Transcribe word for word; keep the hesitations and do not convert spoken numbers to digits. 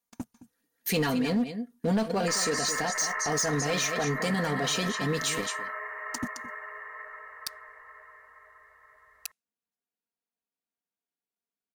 Finalment, una coalició d'estats els envaeix quan tenen el vaixell a mig fer.